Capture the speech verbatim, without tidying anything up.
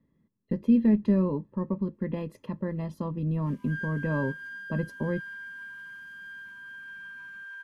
Petit Verdot probably predates Cabernet Sauvignon in Bordeaux, but its origin